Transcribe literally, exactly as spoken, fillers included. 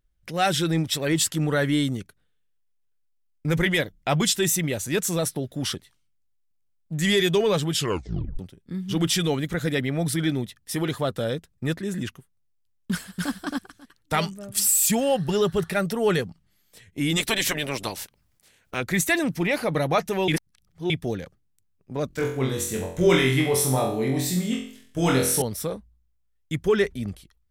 отлаженный человеческий муравейник. Например, обычная семья садится за стол кушать. Двери дома должны быть широкие, угу. чтобы чиновник, проходя мимо, мог заглянуть. Всего ли хватает? Нет ли излишков? Там все было под контролем. И никто ни в чем не нуждался. Крестьянин Пуреха обрабатывал и поле. Была полная система. Поле его самого, его семьи, поле солнца и поле инки.